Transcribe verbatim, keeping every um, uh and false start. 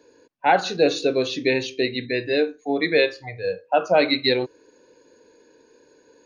هر چی داشته باشی بهش بگی بده، فوری بهت میده، حتی اگه گرون